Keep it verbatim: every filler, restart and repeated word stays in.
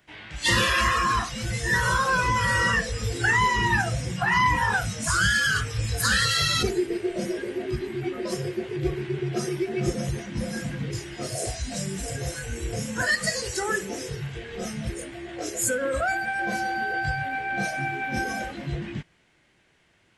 Sir.